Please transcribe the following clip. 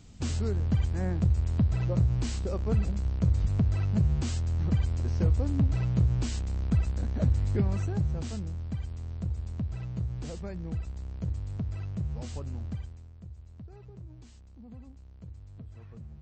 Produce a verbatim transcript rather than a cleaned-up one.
Good. Eh. Seapan. Seapan. Comment ça? Seapan non. Seapan non. Non, pas de nom. Seapan non. Seapan non.